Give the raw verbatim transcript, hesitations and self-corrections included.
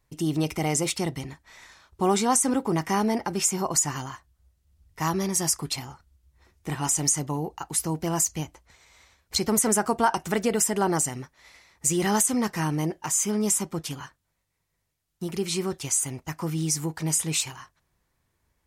v některé ze štěrbin. Položila jsem ruku na kámen, abych si ho osáhla. Kámen zaskučel. Trhla jsem sebou a ustoupila zpět. Přitom jsem zakopla a tvrdě dosedla na zem. Zírala jsem na kámen a silně se potila. Nikdy v životě jsem takový zvuk neslyšela.